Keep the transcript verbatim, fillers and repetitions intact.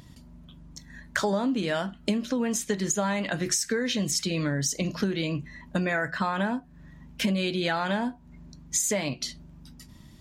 Columbia influenced the design of excursion steamers, including Americana, Canadiana, Saint